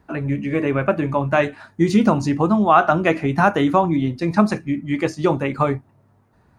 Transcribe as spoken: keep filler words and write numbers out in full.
令粵語嘅地位不斷降低。與此同時，普通話等嘅其他地方語言正侵蝕粵語嘅使用地區